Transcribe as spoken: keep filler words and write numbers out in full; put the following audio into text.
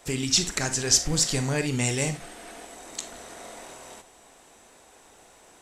Felicit că ați răspuns chemării mele